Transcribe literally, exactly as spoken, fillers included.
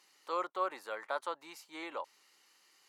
तर तो रिजल्टाचो दीस येयलो.